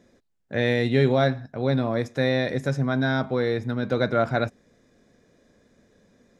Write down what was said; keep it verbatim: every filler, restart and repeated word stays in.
Eh, yo igual. Bueno, este, esta semana pues no me toca trabajar.